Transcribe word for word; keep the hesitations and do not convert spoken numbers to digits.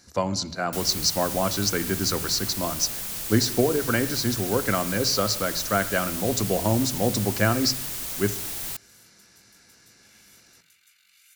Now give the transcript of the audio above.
phones and tablets and smartwatches. They did this over six months. At least four different agencies were working on this. Suspects tracked down in multiple homes, multiple counties, with